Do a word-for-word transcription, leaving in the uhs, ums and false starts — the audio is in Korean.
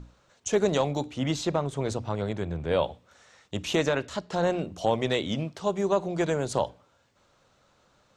최근 영국 비비씨 방송에서 방영이 됐는데요. 이 피해자를 탓하는 범인의 인터뷰가 공개되면서